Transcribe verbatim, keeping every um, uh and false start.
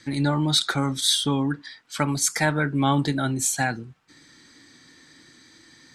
an enormous curved sword from a scabbard mounted on his saddle.